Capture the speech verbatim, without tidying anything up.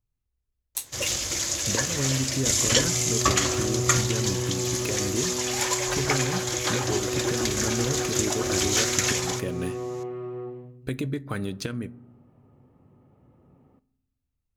Dano weng gitye akola me kwanyo jami pii kikengi ki bene labolo ki jami manongo kiribo ariba ki jo mukene pe gibi kwanyo jami